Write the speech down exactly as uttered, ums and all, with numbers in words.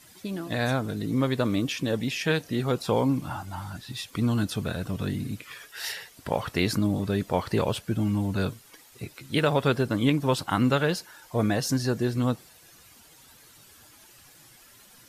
Kino. Ja, weil ich immer wieder Menschen erwische, die halt sagen, ah, nein, ich bin noch nicht so weit oder ich, ich brauche das noch oder ich brauche die Ausbildung noch oder jeder hat halt dann irgendwas anderes, aber meistens ist ja das nur